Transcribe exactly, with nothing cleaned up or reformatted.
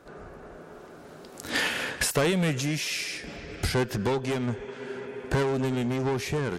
Stajemy dziś przed Bogiem pełnym miłosierdzia.